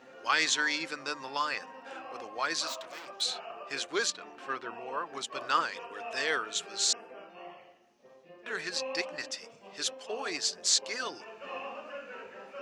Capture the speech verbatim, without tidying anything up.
wiser even than the lion, were the wisest of apes. His wisdom, furthermore, was benign, where theirs was. Consider his dignity, his poise and skill.